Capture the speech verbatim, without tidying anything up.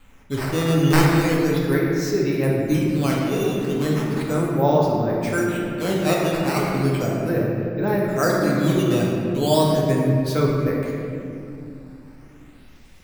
The sin living in this great city had beaten like wolves against the stone walls of my church and of this house in which I live, and I had hardly moved them. The walls had been so thick.